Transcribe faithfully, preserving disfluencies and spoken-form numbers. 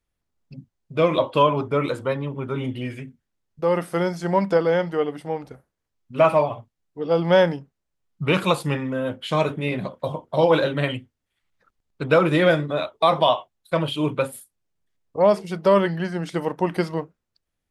دوري الابطال والدوري الاسباني والدوري الانجليزي. الدوري الفرنسي ممتع الايام دي ولا مش ممتع؟ لا طبعا. والالماني؟ بيخلص من آه، شهر اتنين هو هو الالماني. الدوري تقريبا اربع خمس شهور بس. خلاص، مش الدوري الانجليزي مش ليفربول كسبه؟